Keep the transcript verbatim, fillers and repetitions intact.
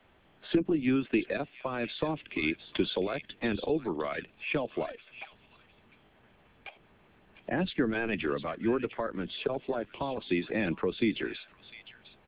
Simply use the F five soft key to select and override shelf life. Ask your manager about your department's shelf life policies and procedures.